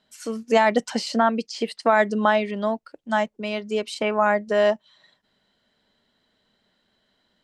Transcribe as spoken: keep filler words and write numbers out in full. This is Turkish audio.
ıssız yerde taşınan bir çift vardı. My Roanoke Nightmare diye bir şey vardı.